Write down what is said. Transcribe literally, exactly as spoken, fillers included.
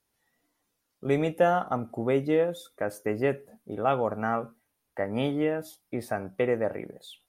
Limita amb Cubelles, Castellet i la Gornal, Canyelles i Sant Pere de Ribes.